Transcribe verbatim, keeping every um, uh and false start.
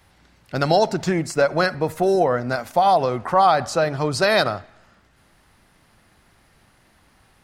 And the multitudes that went before and that followed cried, saying, Hosanna!